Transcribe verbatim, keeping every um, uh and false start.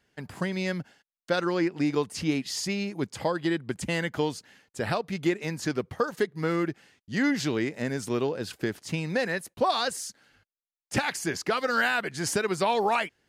and premium federally legal T H C with targeted botanicals to help you get into the perfect mood, usually in as little as fifteen minutes. Plus, Texas, Governor Abbott just said it was all right